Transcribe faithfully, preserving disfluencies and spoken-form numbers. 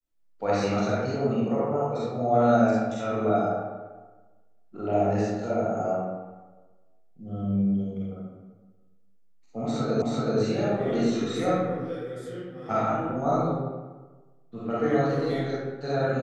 Pues si no está activo el micrófono, pues cómo van a escuchar la, la de esta, mm, ¿cómo se le, cómo se le decía? La Ok, sí, instrucción. exactamente, la dirección. Ajá. Ajá, el comando. Pues prácticamente tienen Ok. que tener